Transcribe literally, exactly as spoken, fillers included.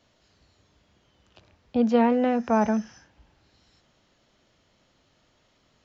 идеальная пара